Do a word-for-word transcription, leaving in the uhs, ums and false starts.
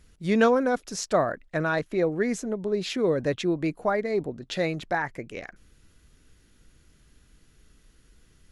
You know enough to start, and I feel reasonably sure that you will be quite able to change back again.